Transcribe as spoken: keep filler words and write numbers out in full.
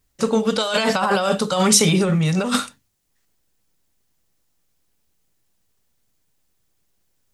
Tu computadora dejas al lado de tu cama y seguís durmiendo.